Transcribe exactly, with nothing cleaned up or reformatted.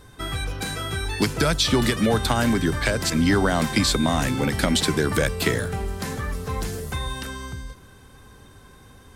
With Dutch, you'll get more time with your pets and year-round peace of mind when it comes to their vet care.